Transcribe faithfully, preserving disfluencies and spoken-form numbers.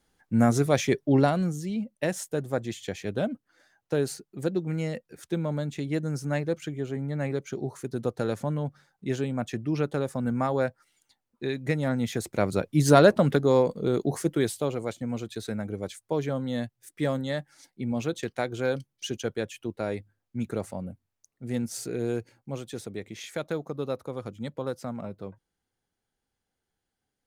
Nazywa się Ulanzi S T dwadzieścia siedem. To jest według mnie w tym momencie jeden z najlepszych, jeżeli nie najlepszy uchwyt do telefonu. Jeżeli macie duże telefony, małe, genialnie się sprawdza. I zaletą tego uchwytu jest to, że właśnie możecie sobie nagrywać w poziomie, w pionie i możecie także przyczepiać tutaj mikrofony. Więc y, możecie sobie jakieś światełko dodatkowe, choć nie polecam, ale to